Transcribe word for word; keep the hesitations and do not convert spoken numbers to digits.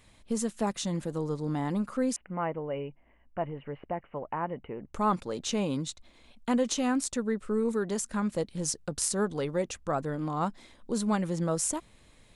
His affection for the little man increased mightily, but his respectful attitude promptly changed, and a chance to reprove or discomfit his absurdly rich brother-in-law was one of his most